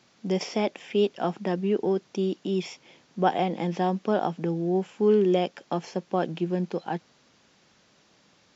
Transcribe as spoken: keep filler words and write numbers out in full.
the sad fate of W O T is but an example of the woeful lack of support given to